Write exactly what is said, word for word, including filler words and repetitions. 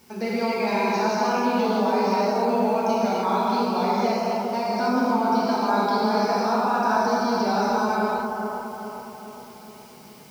बेबियों क्या जसमान की जो वॉइस है वो बहुत ही कमाल की वॉइस है, एकदम बहुत ही कमाल की वॉइस है। अब बात आती है कि जसमान